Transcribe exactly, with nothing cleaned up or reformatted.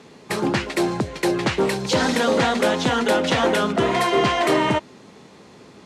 Chandram, Ram, Chandram, Chandram.